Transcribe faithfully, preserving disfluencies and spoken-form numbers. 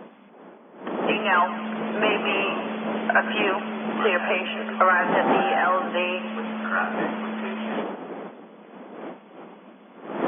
You know, maybe a few clear patients arrived at the L Z.